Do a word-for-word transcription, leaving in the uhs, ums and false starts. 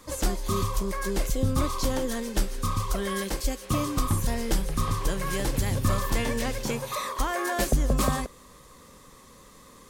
Sweet put in my jelly. Collect chicken salad. Love your type of energy. All those in my